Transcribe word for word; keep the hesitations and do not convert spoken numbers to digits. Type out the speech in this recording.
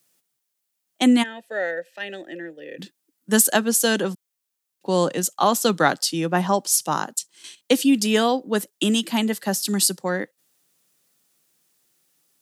And now for our final interlude. This episode of Equal is also brought to you by HelpSpot. If you deal with any kind of customer support,